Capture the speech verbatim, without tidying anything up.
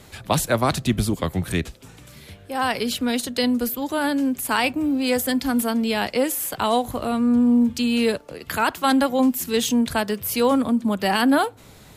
Was erwartet die Besucher konkret? Ja, ich möchte den Besuchern zeigen, wie es in Tansania ist, auch ähm, die Gratwanderung zwischen Tradition und Moderne.